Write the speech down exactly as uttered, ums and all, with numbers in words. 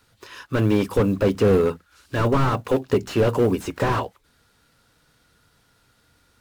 มันมีคนไปเจอนะว่าพบติดเชื้อโควิด สิบเก้า